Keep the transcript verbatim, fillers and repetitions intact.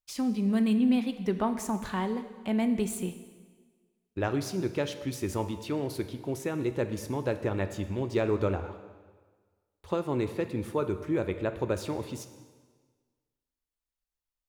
d'une monnaie numérique de banque centrale, M N B C. La Russie ne cache plus ses ambitions en ce qui concerne l'établissement d'alternatives mondiales au dollar. Preuve en est faite une fois de plus avec l'approbation officielle